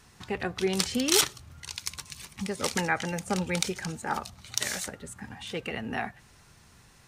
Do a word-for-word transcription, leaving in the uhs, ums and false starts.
Packet of green tea. Just open it up and then some green tea comes out there, so I just kind of shake it in there.